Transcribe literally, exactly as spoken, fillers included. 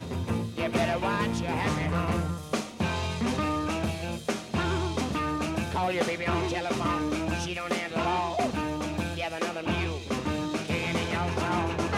You better watch your happy home. Call your baby on the telephone. She don't answer at all. Gather another mule.